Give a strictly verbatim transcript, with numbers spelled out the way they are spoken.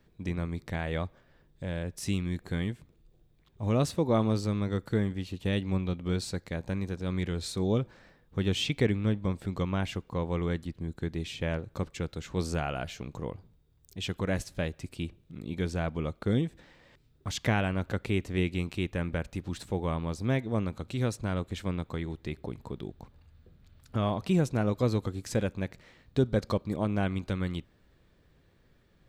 dinamikája című könyv, ahol azt fogalmazza meg a könyv is, hogyha egy mondatba össze kell tenni, tehát amiről szól, hogy a sikerünk nagyban függ a másokkal való együttműködéssel kapcsolatos hozzáállásunkról. És akkor ezt fejti ki igazából a könyv. A skálának a két végén két embertípust fogalmaz meg, vannak a kihasználók és vannak a jótékonykodók. A kihasználók azok, akik szeretnek többet kapni annál, mint amennyit